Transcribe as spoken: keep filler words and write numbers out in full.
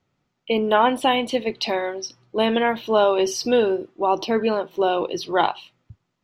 In non-scientific terms, laminar flow is smooth while turbulent flow is rough.